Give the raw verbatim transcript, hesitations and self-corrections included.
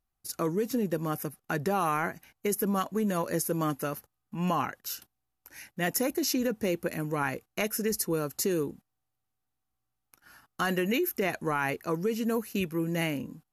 Originally, the month of Adar is the month we know as the month of March. Now take a sheet of paper and write Exodus twelve two. Underneath that, write original Hebrew name.